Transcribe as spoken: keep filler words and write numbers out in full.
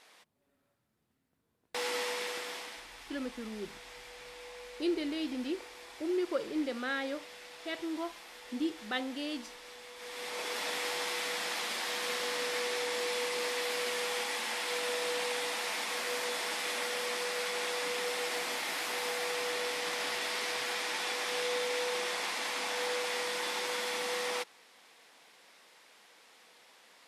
kilometeruji. Inde leydi ndi ummi ko inde maayo hetgo ndi bangeji